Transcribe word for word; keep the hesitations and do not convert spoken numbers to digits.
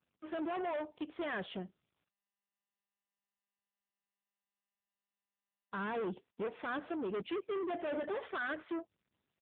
Usando o amor. O que, que você acha? Ai, eu faço, amiga. Eu te ensino depois, é tão fácil.